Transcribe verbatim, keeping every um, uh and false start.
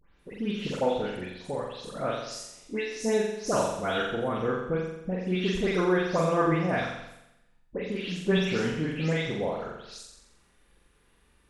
That he should alter his course for us is in itself matter for wonder, but that he should take a risk on our behalf, that he should venture into Jamaica waters,